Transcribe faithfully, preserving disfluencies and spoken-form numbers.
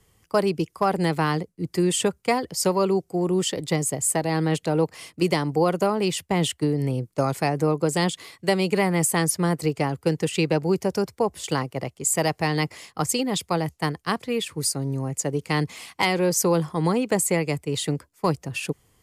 Karibik karnevál ütősökkel, szavalókórus, jazzes szerelmes dalok, vidám bordal és pezsgő népdalfeldolgozás, de még reneszánsz madrigál köntösébe bújtatott popslágerek is szerepelnek a Színes Palettán április huszonnyolcadikán. Erről szól a mai beszélgetésünk, folytassuk.